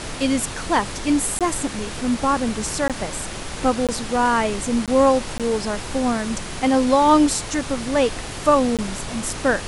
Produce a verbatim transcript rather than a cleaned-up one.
It is cleft incessantly from bottom to surface. Bubbles rise and whirlpools are formed, and a long strip of lake foams and spurts.